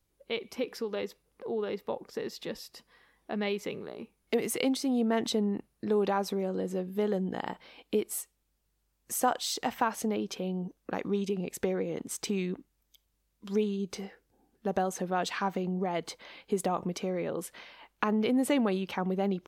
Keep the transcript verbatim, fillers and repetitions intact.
it ticks all those all those boxes just amazingly. It's interesting you mention Lord Asriel as a villain there. It's such a fascinating like reading experience to read La Belle Sauvage having read his Dark Materials. And in the same way you can with any